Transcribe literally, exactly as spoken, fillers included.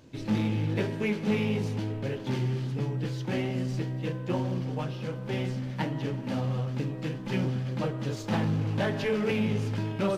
Be speedy if we please, but it is no disgrace if you don't wash your face and you've nothing to do but to stand at your ease. No